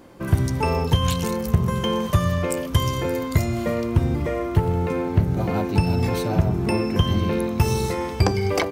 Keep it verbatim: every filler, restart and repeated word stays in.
Ang ating almusal for today.